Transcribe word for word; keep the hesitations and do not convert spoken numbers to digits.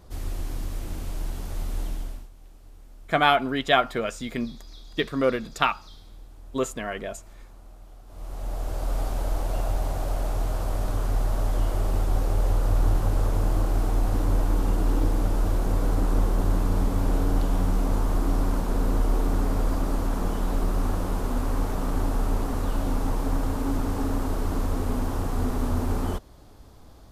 come out and reach out to us. You can get promoted to top listener, I guess.